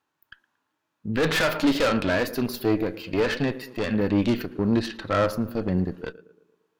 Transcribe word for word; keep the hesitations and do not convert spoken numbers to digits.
Wirtschaftlicher und leistungsfähiger Querschnitt, der in der Regel für Bundesstraßen verwendet wird.